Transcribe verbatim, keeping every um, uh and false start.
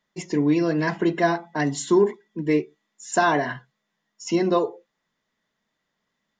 distribuido en África al sur del Sáhara, siendo